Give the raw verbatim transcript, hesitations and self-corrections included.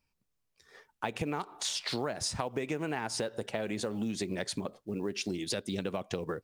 I cannot stress how big of an asset the Coyotes are losing next month when Rich leaves at the end of October.